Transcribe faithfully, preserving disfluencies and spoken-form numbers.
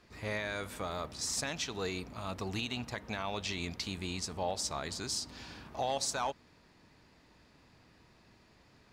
have uh, essentially uh, the leading technology in T Vs of all sizes, all cell